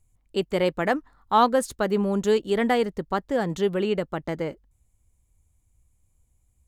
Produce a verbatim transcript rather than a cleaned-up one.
இத்திரைப்படம் ஆகஸ்ட் பதிமூன்று, இரண்டாயிரத்து பத்து அன்று வெளியிடப்பட்டது.